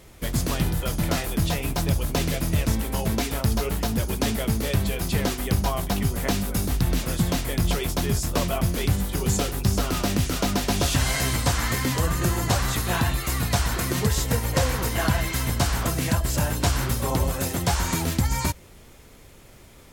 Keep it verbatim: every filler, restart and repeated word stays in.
Explains the kind of change that would make an Eskimo beat on foot, that would make a vegetarian barbecue hamper. Unless you can trace this about faith to a certain sign. Shine, if you wonder what you got, if you wish that they were not on the outside looking boy.